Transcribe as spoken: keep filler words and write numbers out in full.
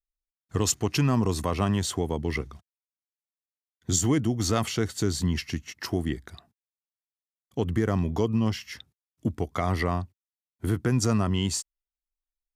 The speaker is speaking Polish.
Rozpoczynam rozważanie Słowa Bożego. Zły duch zawsze chce zniszczyć człowieka. Odbiera mu godność, upokarza, wypędza na miejsce